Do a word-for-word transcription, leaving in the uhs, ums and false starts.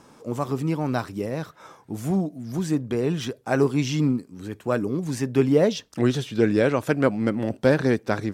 On va revenir en arrière. Vous, vous êtes belge. À l'origine, vous êtes wallon. Vous êtes de Liège ? Oui, je suis de Liège. En fait, mon père est arrivé